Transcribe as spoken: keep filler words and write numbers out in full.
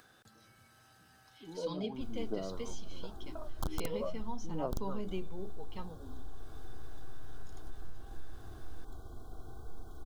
Son épithète spécifique fait référence à la forêt d'Ebo au Cameroun.